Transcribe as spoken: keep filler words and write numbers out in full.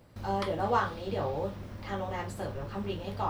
เออเดี๋ยวระหว่างนี้เดี๋ยวทางโรงแรมเสิร์ฟแล้วคัมดริงก์ให้ก่อน